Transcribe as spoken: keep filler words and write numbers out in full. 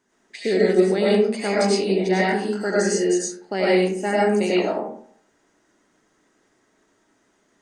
appeared with Wayne County in Jackie Curtis's play Femme Fatale.